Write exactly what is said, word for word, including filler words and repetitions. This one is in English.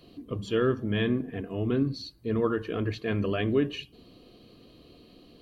observe men and omens in order to understand the language.